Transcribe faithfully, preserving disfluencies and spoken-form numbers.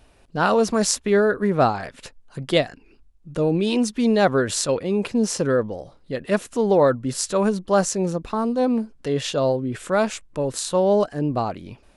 Now is my spirit revived. Again, though means be never so inconsiderable, yet if the Lord bestow his blessings upon them, they shall refresh both soul and body.